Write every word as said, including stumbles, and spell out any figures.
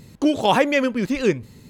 กูขอให้เมียมึงไปอยู่ที่อื่น